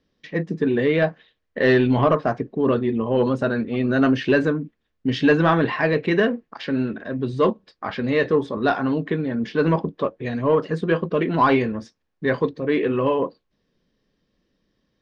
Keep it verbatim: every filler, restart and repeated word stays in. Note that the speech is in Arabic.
حته اللي هي المهاره بتاعت الكوره دي، اللي هو مثلا ايه، ان انا مش لازم مش لازم اعمل حاجه كده عشان بالظبط عشان هي توصل. لا انا ممكن يعني مش لازم اخد ط- يعني هو بتحسه بياخد طريق معين مثلا، بياخد طريق اللي هو